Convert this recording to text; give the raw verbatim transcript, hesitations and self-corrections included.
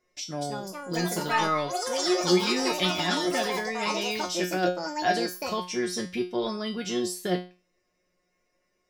links of the world. Were you enamored at a very young age about other cultures and people and languages that